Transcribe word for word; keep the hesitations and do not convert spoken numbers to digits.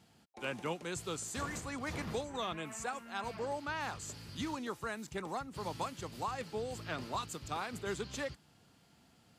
Then don't miss the Seriously Wicked Bull Run in South Attleboro, Mass. You and your friends can run from a bunch of live bulls, and lots of times there's a chick